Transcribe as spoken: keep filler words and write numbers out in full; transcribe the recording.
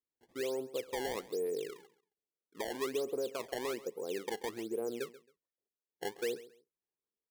un personal de, de alguien de otro departamento, porque hay empresas muy grandes, ok,